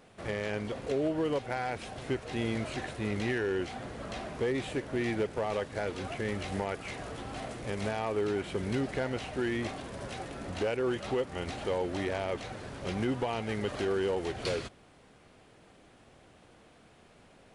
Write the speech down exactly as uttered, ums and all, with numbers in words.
And over the past fifteen, sixteen years, basically the product hasn't changed much. And now there is some new chemistry, better equipment. So we have a new bonding material which has